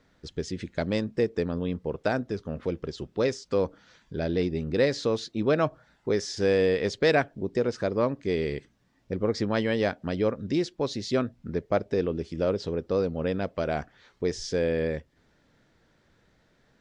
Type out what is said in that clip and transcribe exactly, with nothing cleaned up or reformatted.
específicamente, temas muy importantes como fue el presupuesto, la ley de ingresos, y bueno, pues eh, espera Gutiérrez Cardón que el próximo año haya mayor disposición de parte de los legisladores, sobre todo de Morena, para pues eh,